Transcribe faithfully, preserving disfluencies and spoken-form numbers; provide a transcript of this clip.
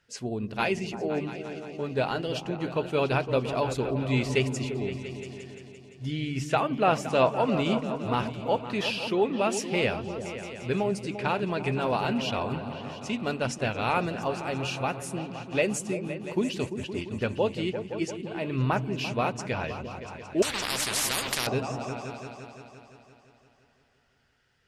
zweiunddreißig Ohm und der andere Studio-Kopfhörer, der hat glaube ich auch so um die sechzig Ohm. Die Sound Blaster Omni macht optisch schon was her. Wenn wir uns die Karte mal genauer anschauen, sieht man, dass der Rahmen aus einem schwarzen, glänzenden Kunststoff besteht und der Body ist in einem matten Schwarz gehalten.